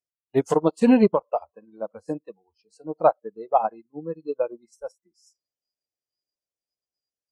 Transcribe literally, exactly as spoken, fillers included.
Le informazioni riportate nella presente voce sono tratte dai vari numeri della rivista stessa.